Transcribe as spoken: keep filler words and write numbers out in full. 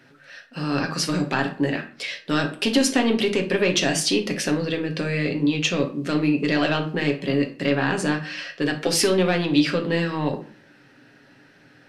ako svojho partnera. No a keď ostanem pri tej prvej časti, tak samozrejme to je niečo veľmi relevantné aj pre, pre vás a teda posilňovaním východného